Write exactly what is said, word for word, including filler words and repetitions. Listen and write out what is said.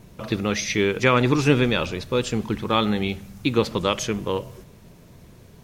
aktywność działań w różnym wymiarze, i społecznym, i kulturalnym, i, i gospodarczym, bo